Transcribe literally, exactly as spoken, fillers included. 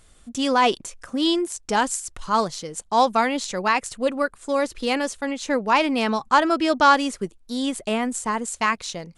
Delight cleans, dusts, polishes all varnished or waxed woodwork, floors, pianos, furniture, white enamel, automobile bodies with ease and satisfaction.